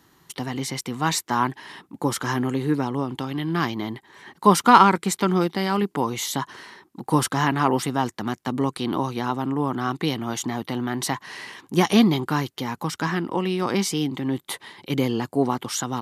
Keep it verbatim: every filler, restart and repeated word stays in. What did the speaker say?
ystävällisesti vastaan, koska hän oli hyväluontoinen nainen, koska arkistonhoitaja oli poissa, koska hän halusi välttämättä Blogin ohjaavan luonaan pienoisnäytelmänsä, ja ennen kaikkea, koska hän oli jo esiintynyt edellä kuvatussa